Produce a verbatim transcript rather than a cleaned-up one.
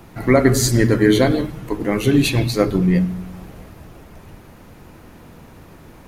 A kulawiec z niedowierzaniem pogrążyli się w zadumie.